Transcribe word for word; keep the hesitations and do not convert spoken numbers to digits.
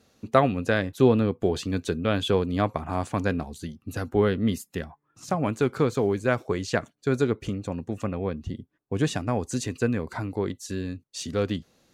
当我们在做那个跛行的诊断的时候，你要把它放在脑子里，你才不会 miss 掉。上完这个课的时候，我一直在回想就是这个品种的部分的问题，我就想到我之前真的有看过一只喜乐蒂，